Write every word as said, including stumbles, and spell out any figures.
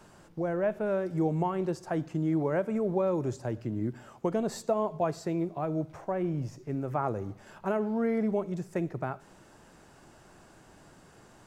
Wherever your mind has taken you, wherever your world has taken you, we're going to start by singing I Will Praise in the Valley. And I really want you to think about